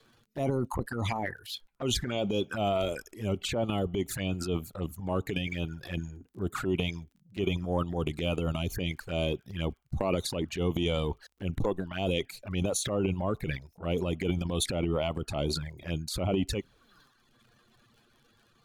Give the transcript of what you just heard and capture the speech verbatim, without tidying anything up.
better, quicker hires. I was just going to add that, uh, you know, Chad and I are big fans of, of marketing and, and recruiting getting more and more together. And I think that, you know, products like Joveo and programmatic, I mean, that started in marketing, right? Like getting the most out of your advertising. And so how do you take